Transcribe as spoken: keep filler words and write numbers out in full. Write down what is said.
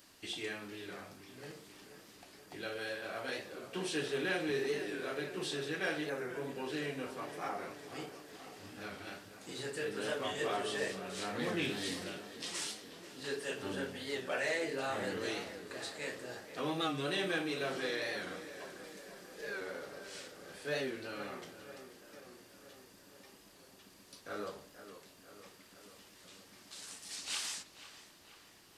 Ici à Villa. Il avait, avec tous ses élèves, avec tous ses élèves, il avait composé une fanfare. Oui. Ils étaient tous habillés, tu sais. Ils étaient tous habillés pareil, là, avec oui. Des casquettes. À un moment donné, même, il avait euh, fait une... Alors,